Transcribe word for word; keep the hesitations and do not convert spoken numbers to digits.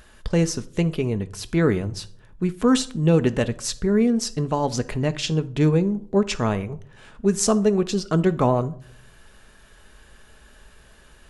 place of thinking and experience, we first noted that experience involves a connection of doing or trying with something which has undergone